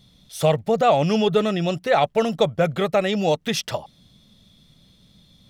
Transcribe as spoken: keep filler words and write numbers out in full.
ସର୍ବଦା ଅନୁମୋଦନ ନିମନ୍ତେ ଆପଣଙ୍କ ବ୍ୟଗ୍ରତା ନେଇ ମୁଁ ଅତିଷ୍ଠ।